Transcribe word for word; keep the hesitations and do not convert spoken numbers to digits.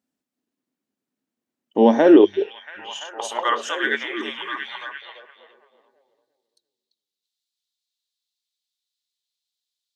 هو حلو بُص بس ما جربتوش قبل كده